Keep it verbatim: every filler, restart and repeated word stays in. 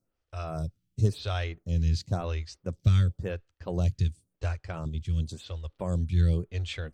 uh, his site and his colleagues, the Fire Pit Collective dot com. He joins us on the Farm Bureau Insurance